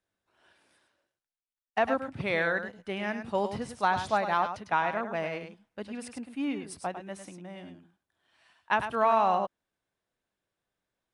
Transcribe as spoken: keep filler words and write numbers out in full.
Ever prepared, Dan pulled his flashlight out to guide our way, but he was confused by the missing moon. After all,